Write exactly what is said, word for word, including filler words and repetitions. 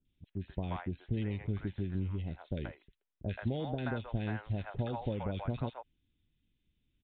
Despite the string of criticism he has faced, a small band of fans have called for a boycott.